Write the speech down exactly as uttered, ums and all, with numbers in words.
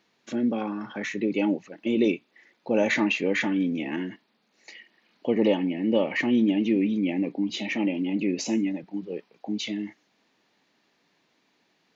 分吧，还是 六点五 分 A 类，过来上学上一年或者两年的，上一年就有一年的工签，上两年就有三年的工作工签。